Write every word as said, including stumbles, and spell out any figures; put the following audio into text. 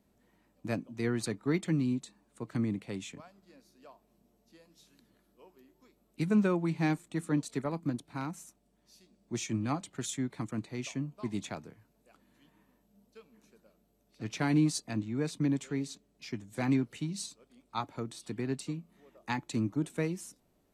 that there is a greater need for communication. Even though we have different development paths, we should not pursue confrontation with each other. The Chinese and U S militaries should value peace, uphold stability, act in good faith,